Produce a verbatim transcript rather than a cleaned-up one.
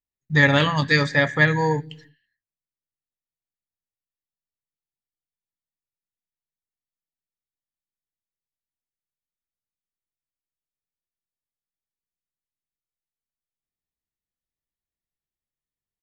De verdad lo noté, o sea, fue algo,